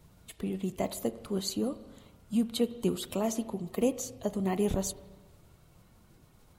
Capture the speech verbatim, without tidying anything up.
prioritats d'actuació i objectius clars i concrets a donar-hi resposta.